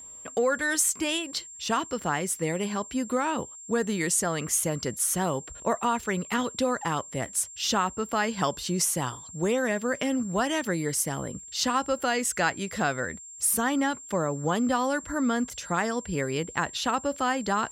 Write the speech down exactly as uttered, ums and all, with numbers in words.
Order stage? Shopify's there to help you grow. Whether you're selling scented soap or offering outdoor outfits, Shopify helps you sell. Wherever and whatever you're selling, Shopify's got you covered. Sign up for a one dollar per month trial period at shopify dot